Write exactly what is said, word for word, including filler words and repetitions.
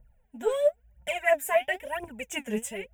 दू, एहि वेबसाइटक रंग विचित्र छै।